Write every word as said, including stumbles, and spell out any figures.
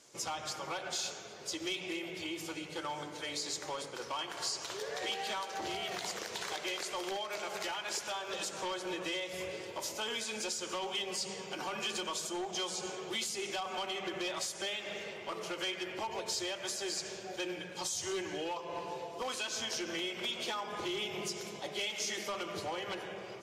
tax the rich to make them pay for the economic crisis caused by the banks. We campaigned against the war in Afghanistan that is causing the death of thousands of civilians and hundreds of our soldiers. We said that money would be better spent on providing public services than pursuing war. Those issues remain. We campaigned against youth unemployment.